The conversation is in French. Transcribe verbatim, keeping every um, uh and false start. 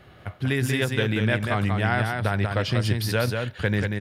plaisir de les mettre en lumière dans les prochains épisodes. Prenez